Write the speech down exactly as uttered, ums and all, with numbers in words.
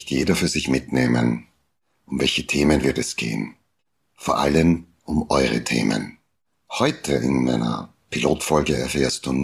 jeder für sich mitnehmen. Um welche Themen wird es gehen? Vor allem um eure Themen. Heute in meiner Pilotfolge erfährst du